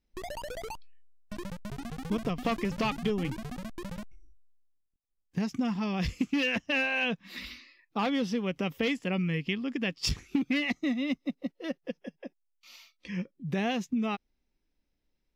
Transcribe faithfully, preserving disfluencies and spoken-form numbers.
What the fuck is Doc doing? That's not how I... Obviously with the face that I'm making. Look at that. That's not...